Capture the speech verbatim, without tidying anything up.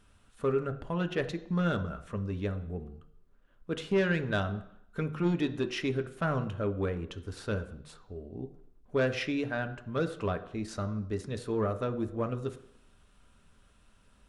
for an apologetic murmur from the young woman, but hearing none, concluded that she had found her way to the servants' hall, where she had most likely some business or other with one of the